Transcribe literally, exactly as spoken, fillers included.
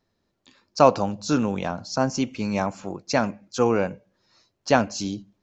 赵同，字汝阳，山西平阳府绛州人，匠籍。